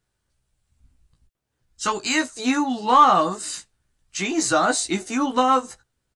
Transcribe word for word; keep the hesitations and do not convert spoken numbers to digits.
So if you love Jesus, if you love